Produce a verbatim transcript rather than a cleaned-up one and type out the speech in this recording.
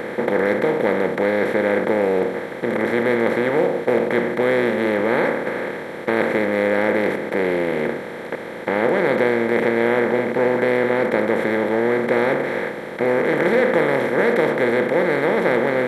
correcto, cuando puede ser algo inclusive nocivo o que puede llevar a generar este a, bueno, de generar algún problema tanto físico como mental, por, inclusive con los retos que se ponen, ¿no? O sea, bueno,